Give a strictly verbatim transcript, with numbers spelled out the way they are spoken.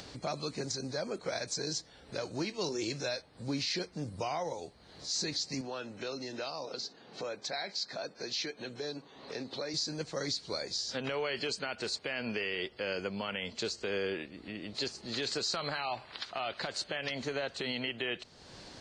Republicans and Democrats is that we believe that we shouldn't borrow sixty-one billion dollars for a tax cut that shouldn't have been in place in the first place. And no way just not to spend the uh, the money, just to, just, just to somehow uh, cut spending to that, so you need to...